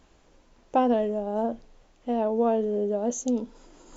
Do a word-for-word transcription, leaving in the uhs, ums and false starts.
办的人，哎，我热心。